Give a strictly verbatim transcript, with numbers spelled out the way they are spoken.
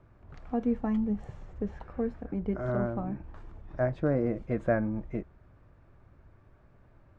How do you find this this course that we did um, so far? Actually, it, it's an it